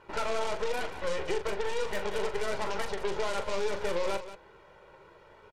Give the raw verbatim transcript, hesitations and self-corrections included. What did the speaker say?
Carlos García, eh, yo he percibido que muchos opiniones a momentos incluso han aplaudido este volar.